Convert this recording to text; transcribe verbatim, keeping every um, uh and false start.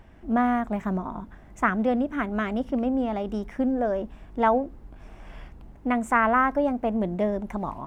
มากเลยค่ะหมอสามเดือนที่ผ่านมานี่คือไม่มีอะไรดีขึ้นเลยแล้วนางซาร่าก็ยังเป็นเหมือนเดิมค่ะหมอ